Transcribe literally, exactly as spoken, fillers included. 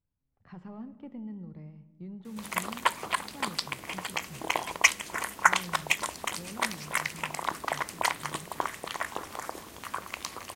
가사와 함께 듣는 노래 윤종신의